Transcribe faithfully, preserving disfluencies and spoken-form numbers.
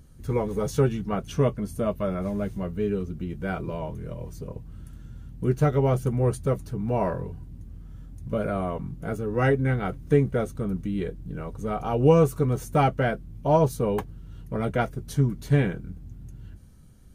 too long, because I showed you my truck and stuff, and I don't like my videos to be that long, y'all. So we'll talk about some more stuff tomorrow. But um, as of right now, I think that's going to be it, you know, because I, I was going to stop at also when I got to two ten.